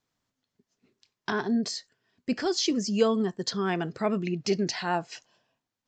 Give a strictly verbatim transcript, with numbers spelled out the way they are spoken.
And because she was young at the time and probably didn't have